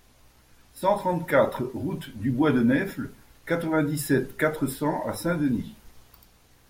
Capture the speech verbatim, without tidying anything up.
cent trente-quatre route du Bois de Nèfles, quatre-vingt-dix-sept, quatre cents à Saint-Denis